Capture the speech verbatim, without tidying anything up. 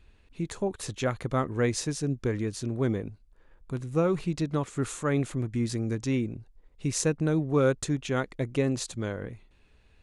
He talked to Jack about races and billiards and women, but though he did not refrain from abusing Nadine, he said no word to Jack against Mary.